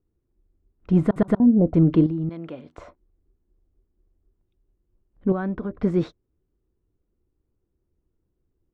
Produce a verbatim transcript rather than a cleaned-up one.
Die Sache mit dem geliehenen Geld. Luan drückte sich